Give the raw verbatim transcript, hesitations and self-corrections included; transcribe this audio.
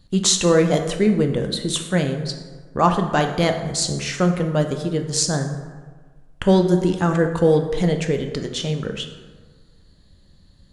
Each story had three windows whose frames, rotted by dampness and shrunken by the heat of the sun, told that the outer cold penetrated to the chambers.